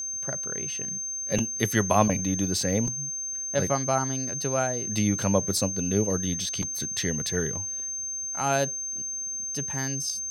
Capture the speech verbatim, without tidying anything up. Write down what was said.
preparation. And if you're bombing, do you do the same? If like, I'm bombing, do I... Do you come up with something new, or do you just keep to, to your material? Uh, depends.